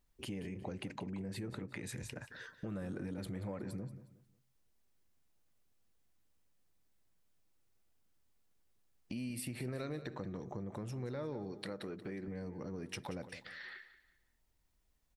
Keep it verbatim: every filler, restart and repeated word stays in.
quieren cualquier combinación, creo que esa es la, una de, la- de las mejores, ¿no? Y sí, generalmente cuando, cuando consumo helado trato de pedirme algo, algo de chocolate.